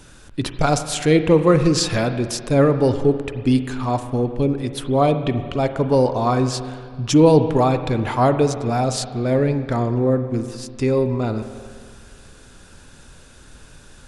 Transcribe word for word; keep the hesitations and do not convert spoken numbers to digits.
It passed straight over his head, its terrible hooked beak half open, its wide, implacable eyes, jewel-bright and hard as glass, glaring downward with still malice.